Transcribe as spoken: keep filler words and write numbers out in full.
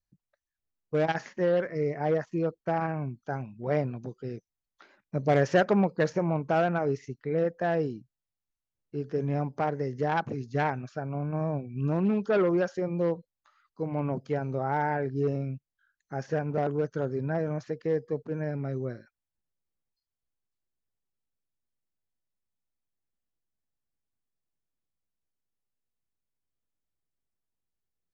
pueda ser, eh, haya sido tan, tan bueno, porque me parecía como que él se montaba en la bicicleta y, y tenía un par de jabs y ya, ¿no? O sea, no, no, no nunca lo vi haciendo como noqueando a alguien, haciendo algo extraordinario. No sé qué te opinas de Mayweather.